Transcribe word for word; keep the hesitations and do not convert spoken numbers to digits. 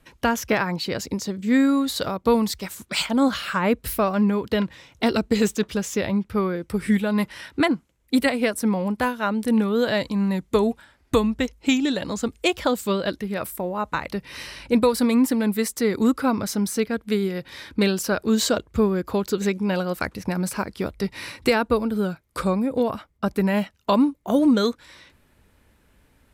Der skal arrangeres interviews, og bogen skal have noget hype for at nå den allerbedste placering på, på hylderne. Men i dag her til morgen, der ramte noget af en bog bombe hele landet, som ikke havde fået alt det her forarbejde. En bog, som ingen simpelthen vidste udkom, og som sikkert vil melde sig udsolgt på kort tid, hvis ikke den allerede faktisk nærmest har gjort det. Det er bogen, der hedder Kongeord, og den er om og med